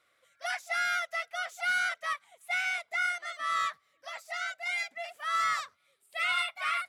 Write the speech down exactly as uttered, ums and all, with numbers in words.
chante, qu'on chante, c'est un moment, qu'on chante le plus fort, c'est un